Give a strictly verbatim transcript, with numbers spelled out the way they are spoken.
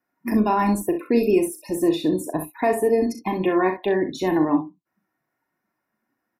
combines the previous positions of President and Director General.